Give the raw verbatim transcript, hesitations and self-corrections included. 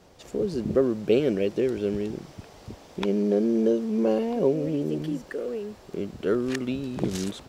There's a rubber band right there for some reason. And none of my own. Where do you think he's going? It's early and